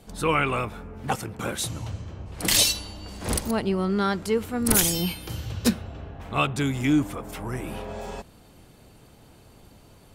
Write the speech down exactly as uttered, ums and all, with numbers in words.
Sorry, love. Nothing personal. What you will not do for money. I'll do you for free.